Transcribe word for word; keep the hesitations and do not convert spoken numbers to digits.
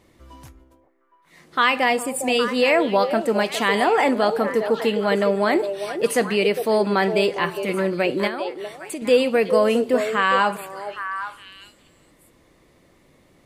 Hi guys, it's May here. Welcome to my channel and welcome to Cooking one oh one. It's a beautiful Monday afternoon right now. Today we're going to have